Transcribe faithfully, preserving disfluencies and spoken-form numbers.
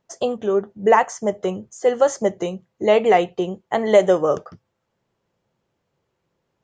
include blacksmithing, silversmithing, lead lighting, and leatherwork.